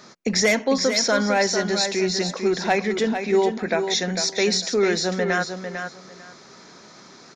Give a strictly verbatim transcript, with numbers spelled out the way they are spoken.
Examples of sunrise industries include hydrogen fuel production, space tourism, and